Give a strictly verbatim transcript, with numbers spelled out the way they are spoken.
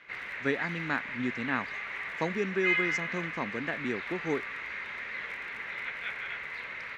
về an ninh mạng như thế nào? Phóng viên vê o vê Giao thông phỏng vấn đại biểu Quốc hội